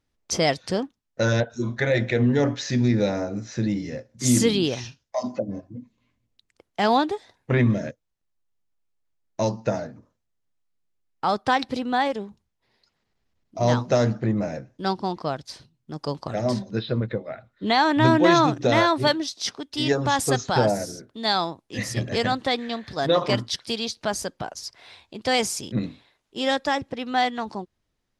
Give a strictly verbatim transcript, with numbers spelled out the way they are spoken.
certo? Ah, eu creio que a melhor possibilidade seria Seria. irmos ao talho, Aonde? primeiro ao talho, Ao talho primeiro? ao Não, talho primeiro. não concordo. Não concordo. Calma, deixa-me acabar. Não, não, Depois não, do não, talho, vamos discutir íamos passo a passar. passo. Não, isso, eu não tenho nenhum plano, eu Não, quero porque. discutir isto passo a passo. Então é assim, Hum, ir ao talho primeiro não concordo.